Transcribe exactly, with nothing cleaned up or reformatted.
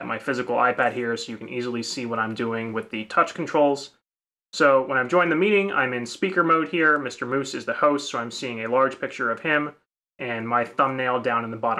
my physical iPad here so you can easily see what I'm doing with the touch controls. So when I've joined the meeting, I'm in speaker mode here. Mister Moose is the host, so I'm seeing a large picture of him and my thumbnail down in the bottom